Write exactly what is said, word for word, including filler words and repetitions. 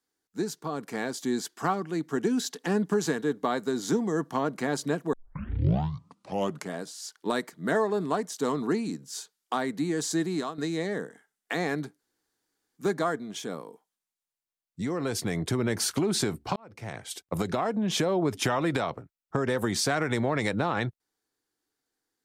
This podcast is proudly produced and presented by the Zoomer Podcast Network. Podcasts like Marilyn Lightstone Reads, Idea City on the Air, and The Garden Show. You're listening to an exclusive podcast of The Garden Show with Charlie Dobbin, heard every Saturday morning at nine